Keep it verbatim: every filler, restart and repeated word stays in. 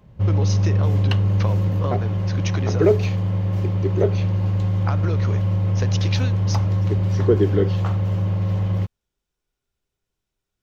On peut m'en citer un ou deux. Enfin, un ah. même. Est-ce que tu connais un ça bloc des, des blocs Un bloc, ouais. Ça te dit quelque chose? C'est quoi des blocs?